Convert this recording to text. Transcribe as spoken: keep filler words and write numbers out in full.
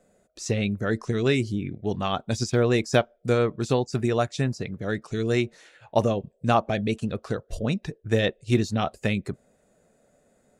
saying very clearly he will not necessarily accept the results of the election, saying very clearly, although not by making a clear point, that he does not think